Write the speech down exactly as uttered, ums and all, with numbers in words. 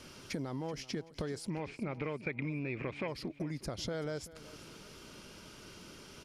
Na moście, to jest most na drodze gminnej w Rososzu, ulica Szelest.